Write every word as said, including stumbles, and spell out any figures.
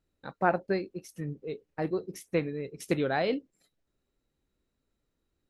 una parte, exten- eh, algo exter- exterior a él,